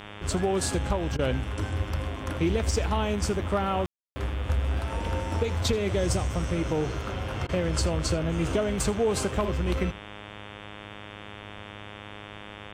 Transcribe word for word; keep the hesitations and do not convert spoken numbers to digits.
towards the cauldron. He lifts it high into the crowd. Big cheer goes up from people here in Taunton, and he's going towards the cauldron. He can